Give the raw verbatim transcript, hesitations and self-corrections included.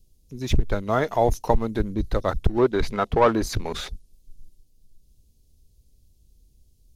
sich mit der neu aufkommenden Literatur des Naturalismus.